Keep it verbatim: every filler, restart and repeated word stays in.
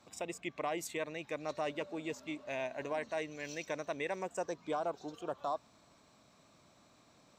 अक्सर इसकी price share नहीं करना था या कोई इसकी एडवर्टाइजमेंट नहीं करना था। मेरा मकसद एक प्यारा और खूबसूरत टॉप